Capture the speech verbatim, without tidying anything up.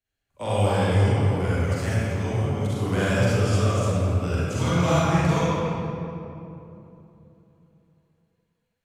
Og øh, jo, hvad skal jeg på? Hvis du vil være afsted, så tryk bare lidt på.